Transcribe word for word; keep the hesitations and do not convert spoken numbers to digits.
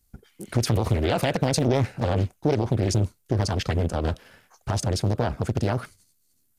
Kurz vom Wochenende. Ja, Freitag neunzehn Uhr, ähm, gute Woche gewesen, durchaus anstrengend, aber passt alles wunderbar. Hoffe ich bei dir auch.